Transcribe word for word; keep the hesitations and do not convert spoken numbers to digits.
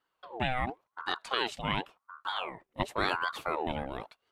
Beer that tastes like beer. That's very much for a Miller Lite.